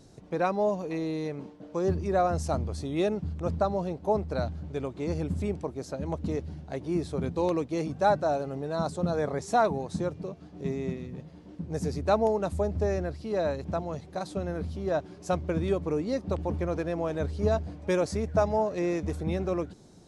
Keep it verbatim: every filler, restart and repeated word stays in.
Esperamos eh, poder ir avanzando, si bien no estamos en contra de lo que es el fin, porque sabemos que aquí, sobre todo lo que es Itata, denominada zona de rezago, ¿cierto? Eh, necesitamos una fuente de energía, estamos escasos en energía, se han perdido proyectos porque no tenemos energía, pero sí estamos eh, definiendo lo que...